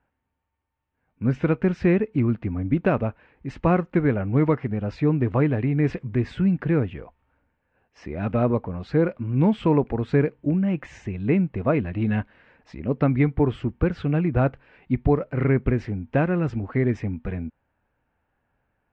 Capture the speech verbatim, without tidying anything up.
Nuestra tercera y última invitada es parte de la nueva generación de bailarines de swing criollo. Se ha dado a conocer no solo por ser una excelente bailarina, sino también por su personalidad y por representar a las mujeres emprendedoras.